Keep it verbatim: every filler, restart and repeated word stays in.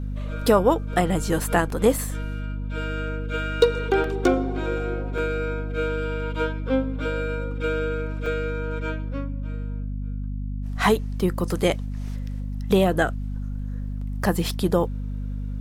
今日もマイラジオスタートです。はい、ということでレアな風邪ひきの